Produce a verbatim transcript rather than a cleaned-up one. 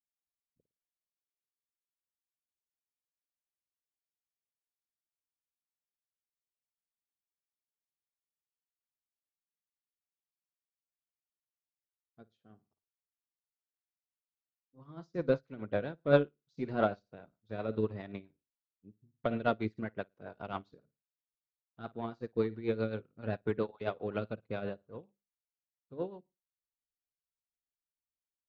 अच्छा। वहाँ से दस किलोमीटर है पर सीधा रास्ता है, ज़्यादा दूर है नहीं। पंद्रह बीस मिनट लगता है आराम से। आप वहाँ से कोई भी अगर रैपिडो या ओला करके आ जाते हो तो